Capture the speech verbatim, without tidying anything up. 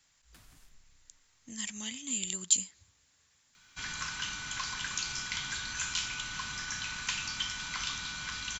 нормальные люди